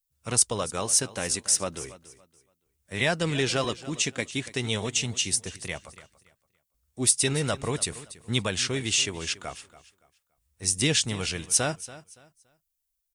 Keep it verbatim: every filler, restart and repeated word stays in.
располагался тазик с водой. Рядом лежала куча каких-то не очень чистых тряпок. У стены напротив небольшой вещевой шкаф. Здешнего жильца